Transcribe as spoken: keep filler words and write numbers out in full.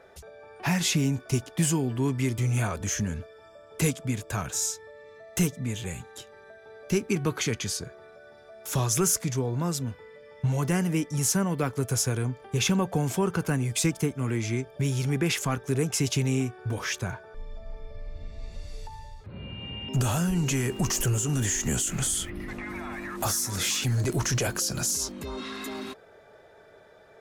Her şeyin tek düz olduğu bir dünya düşünün. Tek bir tarz, tek bir renk, tek bir bakış açısı. Fazla sıkıcı olmaz mı? Modern ve insan odaklı tasarım, yaşama konfor katan yüksek teknoloji ve yirmi beş farklı renk seçeneği boşta. Daha önce uçtuğunuzu mu düşünüyorsunuz? Asıl şimdi uçacaksınız.